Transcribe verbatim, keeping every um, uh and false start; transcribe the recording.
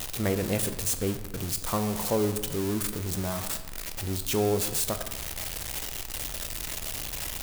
He made an effort to speak, but his tongue clove to the roof of his mouth, and his jaws stuck